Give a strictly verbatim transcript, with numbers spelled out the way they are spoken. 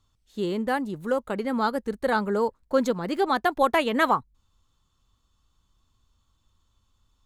ஏன் தான் இவ்ளோ கடினமாக திருத்தறாங்களோ, கொஞ்சம் அதிகமாத்தான் போட்டா என்னவாம்?